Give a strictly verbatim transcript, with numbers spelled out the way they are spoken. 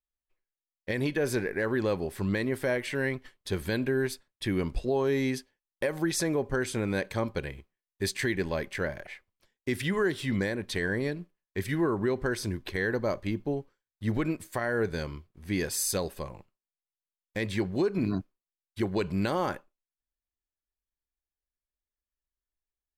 And he does it at every level, from manufacturing to vendors to employees. Every single person in that company is treated like trash. If you were a humanitarian, if you were a real person who cared about people, you wouldn't fire them via cell phone. And you wouldn't, you would not